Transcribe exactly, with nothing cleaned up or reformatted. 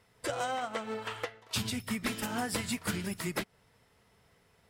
Çiçek gibi tazecik kıymetli bir